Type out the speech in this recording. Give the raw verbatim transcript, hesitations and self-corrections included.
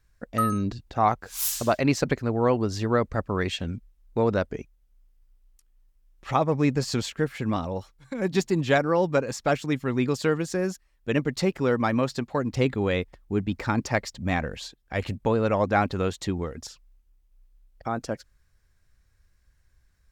and talk about any subject in the world with zero preparation, what would that be? Probably the subscription model, just in general, but especially for legal services. But in particular, my most important takeaway would be context matters. I could boil it all down to those two words. Context